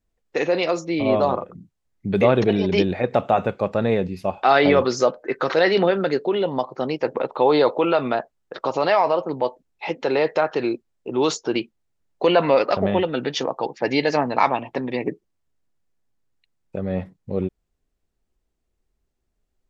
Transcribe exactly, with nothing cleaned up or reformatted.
تاني قصدي اه، ظهرك. بضهري التانية بال... دي بالحته بتاعت القطنيه دي، صح، ايوه ايوه. بالظبط، القطنيه دي مهمه جدا. كل ما قطنيتك بقت قويه، وكل ما القطنيه وعضلات البطن، الحته اللي هي بتاعت ال... الوسط دي، كل ما بقت اقوى كل تمام. ما البنش بقى قوي. فدي لازم هنلعبها، هنهتم بيها جدا. تمام.